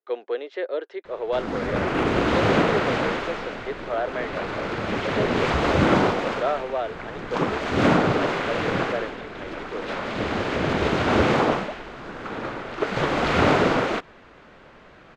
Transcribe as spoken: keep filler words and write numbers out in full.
कंपनीचे अर्थीक अहवाल पळयात संकेत थळार मेळटात. अहवाल आनी अधिकाऱ्यांची म्हायती पळयात.